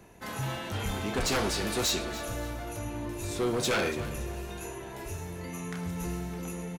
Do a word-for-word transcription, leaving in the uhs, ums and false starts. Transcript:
你甲这有啥物做成，所以我才会。